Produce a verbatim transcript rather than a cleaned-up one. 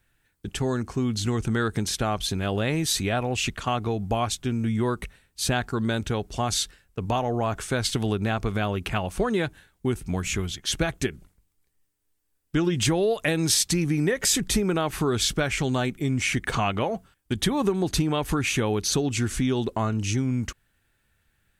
The tour includes North American stops in L A, Seattle, Chicago, Boston, New York, Sacramento, plus the Bottle Rock Festival in Napa Valley, California, with more shows expected. Billy Joel and Stevie Nicks are teaming up for a special night in Chicago. The two of them will team up for a show at Soldier Field on June twentieth.